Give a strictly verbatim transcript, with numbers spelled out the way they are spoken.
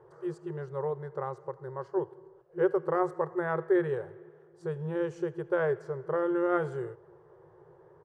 в списке международный транспортный маршрут. Это транспортная артерия, соединяющая Китай, Центральную Азию